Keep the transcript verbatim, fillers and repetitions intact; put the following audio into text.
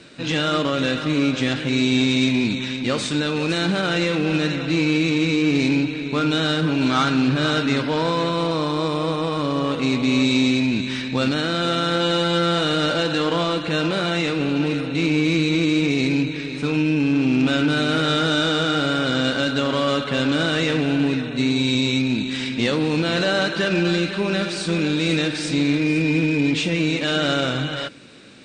جار لفي جحيم يصلونها يوم الدين وما هم عنها بغائبين وما أدراك ما يوم الدين ثم ما أدراك ما يوم الدين يوم لا تملك نفس لنفس شيئا